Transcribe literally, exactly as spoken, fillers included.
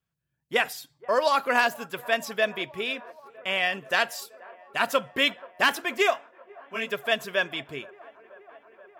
Yes, Urlacher has the defensive M V P, and that's that's a big that's a big deal, winning defensive M V P.